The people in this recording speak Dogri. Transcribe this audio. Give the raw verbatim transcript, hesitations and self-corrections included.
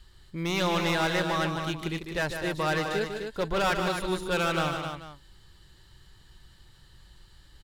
में औने आह्ले मानकीकृत टेस्ट दे बारे च घबराहट महसूस करा ना।